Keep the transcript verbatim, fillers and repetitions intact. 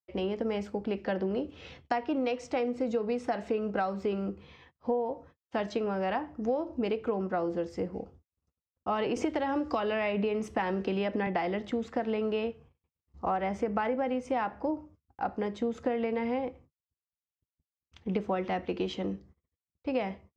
नहीं है तो मैं इसको क्लिक कर दूंगी, ताकि नेक्स्ट टाइम से जो भी सर्फिंग ब्राउजिंग हो, सर्चिंग वगैरह, वो मेरे क्रोम ब्राउज़र से हो। और इसी तरह हम कॉलर आईडी एंड स्पैम के लिए अपना डायलर चूज़ कर लेंगे और ऐसे बारी बारी से आपको अपना चूज़ कर लेना है डिफ़ॉल्ट एप्लीकेशन, ठीक है।